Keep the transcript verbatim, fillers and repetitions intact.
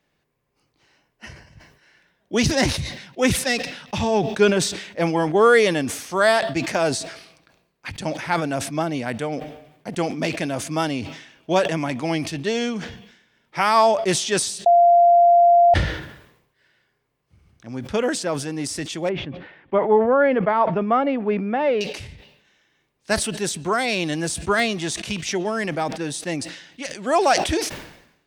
We think, we think, oh, goodness, and we're worrying and fret because I don't have enough money. I don't, I don't make enough money. What am I going to do? How? It's just... And we put ourselves in these situations. But we're worrying about the money we make. That's what this brain, and this brain just keeps you worrying about those things. Yeah, real life, two